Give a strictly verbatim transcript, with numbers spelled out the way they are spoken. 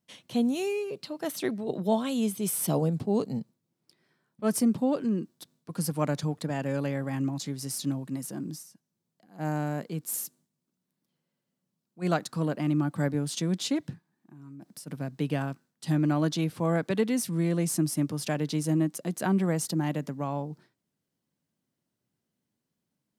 Can you talk us through why is this so important? Well, it's important because of what I talked about earlier around multi-resistant organisms. Uh, it's we like to call it antimicrobial stewardship, um, sort of a bigger terminology for it, but it is really some simple strategies, and it's it's underestimated the role